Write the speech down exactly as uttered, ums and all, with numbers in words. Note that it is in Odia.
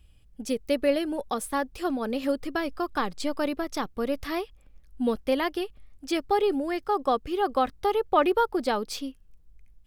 ଯେତେବେଳେ ମୁଁ ଅସାଧ୍ୟ ମନେହେଉଥିବା ଏକ କାର୍ଯ୍ୟ କରିବା ଚାପରେ ଥାଏ, ମୋତେ ଲାଗେ ଯେପରି ମୁଁ ଏକ ଗଭୀର ଗର୍ତ୍ତରେ ପଡ଼ିବାକୁ ଯାଉଛି।